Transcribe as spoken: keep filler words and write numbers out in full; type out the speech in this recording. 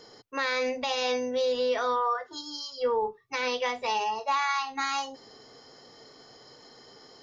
มันเป็นวิดีโอที่อยู่ในกระแสได้ไหม